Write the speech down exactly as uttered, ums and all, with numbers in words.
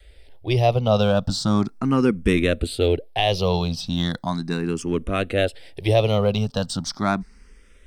We have another episode, another big episode, as always, here on the Daily Dose of Wood podcast. If you haven't already, hit that subscribe